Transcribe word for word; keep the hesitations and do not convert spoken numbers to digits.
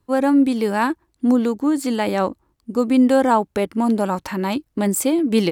पचीदापरम बिलोआ मुलुगु जिल्लायाव ग'विंदरावपेट मन्डलआव थानाय मोनसे बिलो।